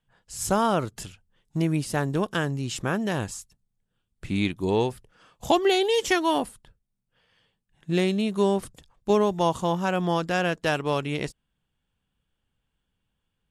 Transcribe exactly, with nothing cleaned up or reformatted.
سارتر نویسنده و اندیشمند است. پیر گفت خب لینی چه گفت؟ لینی گفت برو با خواهر مادرت درباره